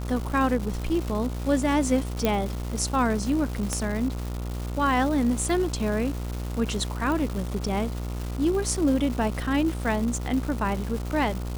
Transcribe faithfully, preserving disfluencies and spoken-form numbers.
though crowded with people, was as if dead, as far as you were concerned, while in the cemetery, which is crowded with the dead, you were saluted by kind friends and provided with bread,